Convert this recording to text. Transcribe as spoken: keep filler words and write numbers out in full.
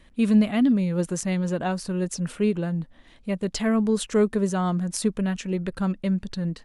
Even the enemy was the same as at Austerlitz and Friedland, yet the terrible stroke of his arm had supernaturally become impotent.